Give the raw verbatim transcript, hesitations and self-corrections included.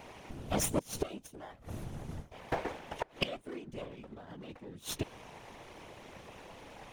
As the statesman, everyday lawmakers